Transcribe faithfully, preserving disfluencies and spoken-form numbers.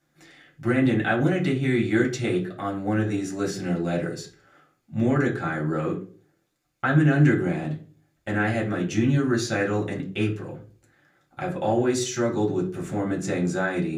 Brandon, I wanted to hear your take on one of these listener letters. Mordecai wrote, I'm an undergrad, and I had my junior recital in April. I've always struggled with performance anxiety